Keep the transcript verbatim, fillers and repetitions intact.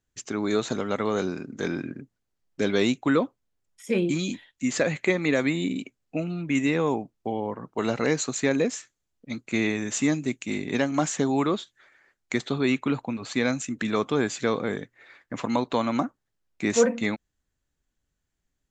distribuidos a lo largo del, del, del vehículo. Sí. Y, y ¿sabes qué? Mira, vi un video por, por las redes sociales en que decían de que eran más seguros que estos vehículos conducieran sin piloto, es decir, eh, en forma autónoma, que es ¿Por, que